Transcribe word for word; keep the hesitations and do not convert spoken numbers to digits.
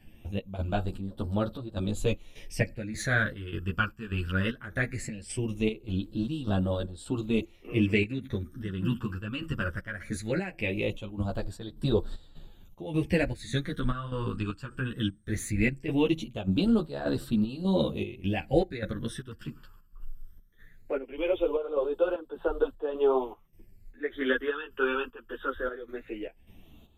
de, más de quinientos muertos, y también se, se actualiza eh, de parte de Israel ataques en el sur del Líbano, en el sur de, el Beirut, de Beirut concretamente, para atacar a Hezbollah, que había hecho algunos ataques selectivos. ¿Cómo ve usted la posición que ha tomado, digo, el, el presidente Boric, y también lo que ha definido eh, la O P E a propósito estricto? Bueno, primero saludar a los auditores, empezando este año legislativamente, obviamente empezó hace varios meses ya.